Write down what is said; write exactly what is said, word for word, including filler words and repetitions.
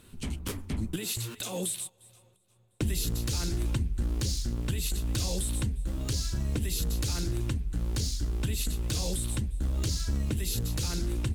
Licht aus, Licht an, Licht aus, Licht an, Licht aus, Licht an.